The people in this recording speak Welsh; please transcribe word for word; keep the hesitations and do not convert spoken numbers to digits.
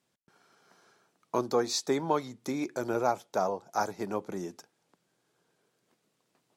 Ond does dim oedi yn yr ardal ar hyn o bryd.